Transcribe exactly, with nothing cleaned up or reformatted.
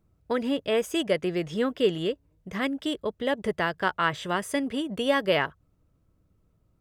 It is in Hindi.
उन्हें ऐसी गतिविधियों के लिए धन की उपलब्धता का आश्वासन भी दिया गया।